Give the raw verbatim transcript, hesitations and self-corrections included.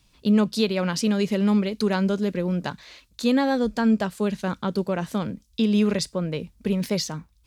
y no quiere, aún así no dice el nombre, Turandot le pregunta: ¿quién ha dado tanta fuerza a tu corazón? Y Liu responde: princesa.